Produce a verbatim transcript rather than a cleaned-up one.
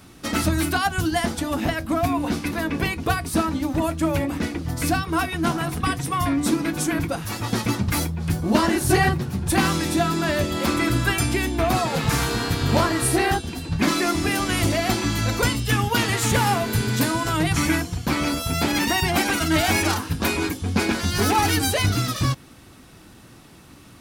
So you start to let your hair grow, spend big bucks on your wardrobe. Somehow you know there's much more to the trip. What is it? Tell me, tell me if you think you know. What is it? If you really hit the question really show. You wanna hip trip, maybe hipper than hipper. What is it?